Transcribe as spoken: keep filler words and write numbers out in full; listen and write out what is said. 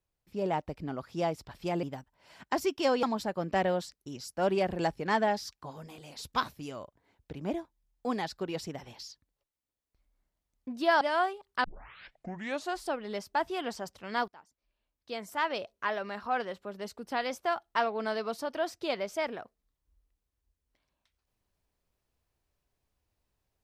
y la tecnología espacial. Así que hoy vamos a contaros historias relacionadas con el espacio. Primero, unas curiosidades. Yo doy a... curiosos sobre el espacio y los astronautas. Quién sabe, a lo mejor después de escuchar esto, alguno de vosotros quiere serlo.